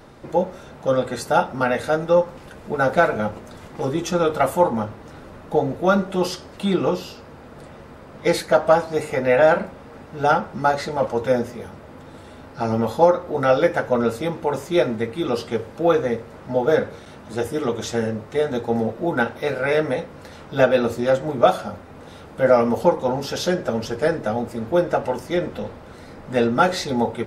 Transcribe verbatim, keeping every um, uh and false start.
con el que está manejando una carga, o dicho de otra forma, con cuántos kilos es capaz de generar la máxima potencia. A lo mejor un atleta con el cien por cien de kilos que puede mover, es decir, lo que se entiende como una R M, la velocidad es muy baja, pero a lo mejor con un sesenta, un setenta, un cincuenta por ciento del máximo que